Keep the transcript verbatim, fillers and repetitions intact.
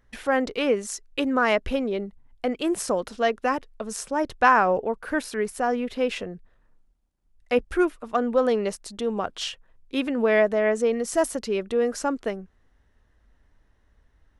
Friend is, in my opinion, an insult like that of a slight bow or cursory salutation, a proof of unwillingness to do much, even where there is a necessity of doing something.